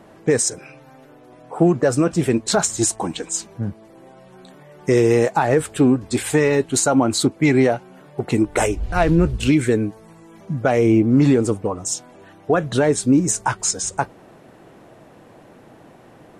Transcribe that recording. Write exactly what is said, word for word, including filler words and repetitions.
person who does not even trust his conscience. Mm. Uh, I have to defer to someone superior who can guide. I'm not driven by millions of dollars. What drives me is access.